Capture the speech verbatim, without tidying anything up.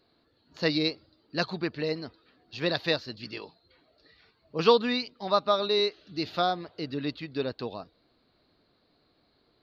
Ça y est, la coupe est pleine, je vais la faire cette vidéo. Aujourd'hui, on va parler des femmes et de l'étude de la Torah.